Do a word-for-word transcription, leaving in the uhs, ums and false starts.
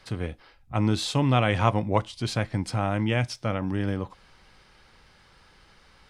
of it. And there's some that I haven't watched the second time yet that I'm really looking